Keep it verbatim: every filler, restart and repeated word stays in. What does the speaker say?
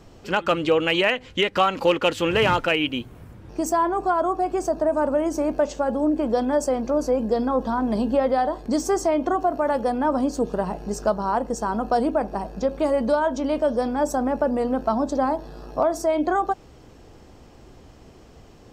इतना कमजोर नहीं है, ये कान खोलकर सुन ले यहाँ का ईडी। किसानों का आरोप है कि सत्रह फरवरी से पचफादून के गन्ना सेंटरों से गन्ना उठान नहीं किया जा रहा, जिससे सेंटरों पर पड़ा गन्ना वहीं सूख रहा है, जिसका भार किसानों पर ही पड़ता है। जबकि हरिद्वार जिले का गन्ना समय पर मिल में पहुंच रहा है और सेंटरों पर